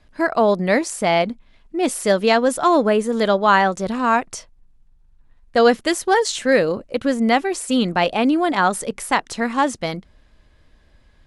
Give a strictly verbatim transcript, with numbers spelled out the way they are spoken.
Her old nurse said Miss Sylvia was always a little wild at heart. Though if this was true, it was never seen by anyone else except her husband.